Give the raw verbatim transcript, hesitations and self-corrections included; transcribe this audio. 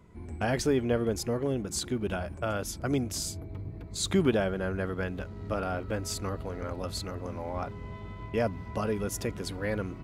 I actually have never been snorkeling, but scuba dive. Uh, I mean, s scuba diving I've never been, but I've been snorkeling and I love snorkeling a lot. Yeah, buddy, let's take this random